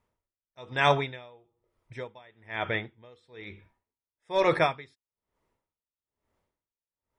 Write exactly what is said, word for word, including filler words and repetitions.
of now we know Joe Biden having mostly photocopies.